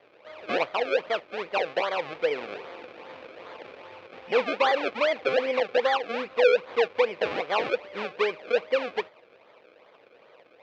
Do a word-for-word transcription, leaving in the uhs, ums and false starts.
محل سختی का बारह करेंगे। मुझे तारीख में पहली मरतबा ई कोड सिस्टम से मुखालिफ ई कोड सिस्टम